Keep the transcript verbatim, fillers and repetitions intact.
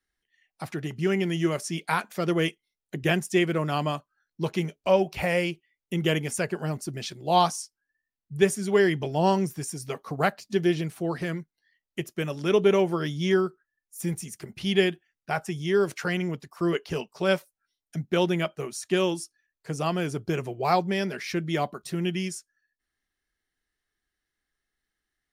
After debuting in the U F C at featherweight against David Onama, looking okay in getting a second round submission loss. This is where he belongs. This is the correct division for him. It's been a little bit over a year since he's competed. That's a year of training with the crew at Kill Cliff and building up those skills. Kazama is a bit of a wild man. There should be opportunities.